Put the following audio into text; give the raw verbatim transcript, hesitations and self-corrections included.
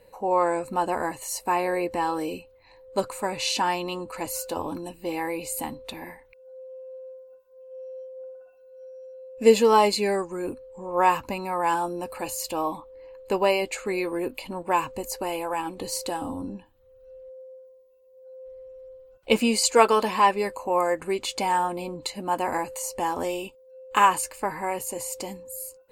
core of Mother Earth's fiery belly, look for a shining crystal in the very center. Visualize your root wrapping around the crystal, the way a tree root can wrap its way around a stone. If you struggle to have your cord reach down into Mother Earth's belly, ask for her assistance.